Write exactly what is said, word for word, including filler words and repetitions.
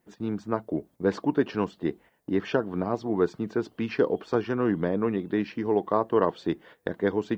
ním znaku. Ve skutečnosti je však v názvu vesnice spíše obsaženo jméno někdejšího lokátora vsi, jakéhosi